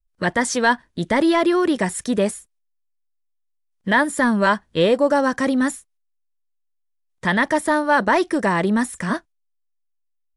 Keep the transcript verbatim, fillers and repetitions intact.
私はイタリア料理が好きです。ナンさんは英語がわかります。田中さんはバイクがありますか？